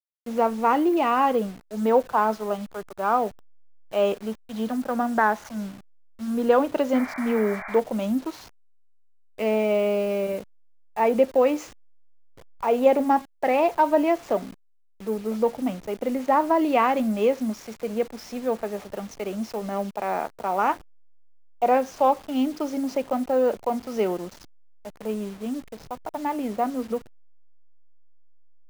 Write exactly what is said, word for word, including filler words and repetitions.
avaliarem o meu caso lá em Portugal, é, eles pediram para eu mandar, assim, um milhão e trezentos mil documentos. É, aí depois, aí era uma pré-avaliação do, dos documentos. Aí para eles avaliarem mesmo se seria possível fazer essa transferência ou não para lá, era só quinhentos e não sei quanta, quantos euros. Eu falei, gente, é só para analisar meus documentos.